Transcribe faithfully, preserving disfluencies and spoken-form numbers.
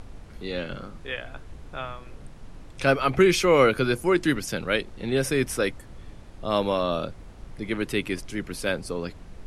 Yeah. Yeah. Um, I'm pretty sure because it's forty-three percent, right? And let's say it's like, um, uh, the give or take is three percent. So like